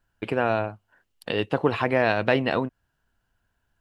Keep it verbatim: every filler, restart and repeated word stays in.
كده آه، تاكل حاجه باينه قوي